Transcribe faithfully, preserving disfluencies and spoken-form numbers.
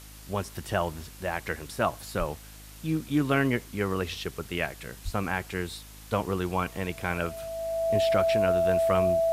wants to tell the, the actor himself. So you, you learn your, your relationship with the actor. Some actors don't really want any kind of instruction other than from